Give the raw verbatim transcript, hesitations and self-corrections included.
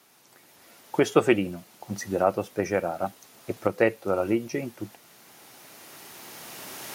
Questo felino, considerato specie rara, è protetto dalla legge in tutti i